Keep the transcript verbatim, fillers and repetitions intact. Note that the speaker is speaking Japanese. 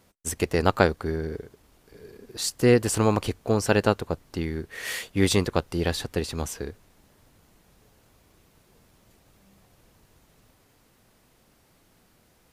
続けて仲良くして、で、そのまま結婚されたとかっていう友人とかっていらっしゃったりします？